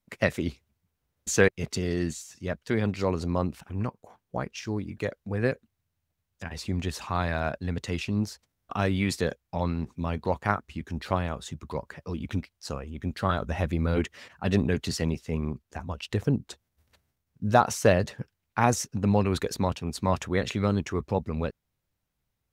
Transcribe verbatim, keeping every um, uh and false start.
heavy. So it is, yeah, three hundred dollars a month. I'm not quite sure what you get with it. I assume just higher limitations. I used it on my Grok app. You can try out Super Grok, or you can, sorry, you can try out the heavy mode. I didn't notice anything that much different. That said, as the models get smarter and smarter, we actually run into a problem where